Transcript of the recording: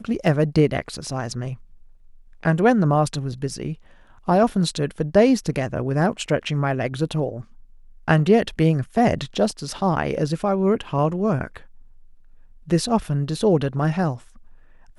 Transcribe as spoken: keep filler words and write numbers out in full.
ever did exercise me, and when the master was busy, I often stood for days together without stretching my legs at all, and yet being fed just as high as if I were at hard work. This often disordered my health,